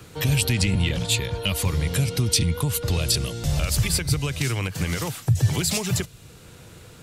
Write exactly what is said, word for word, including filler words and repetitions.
Каждый день ярче. Оформи карту Тинькофф Платинум. А список заблокированных номеров вы сможете...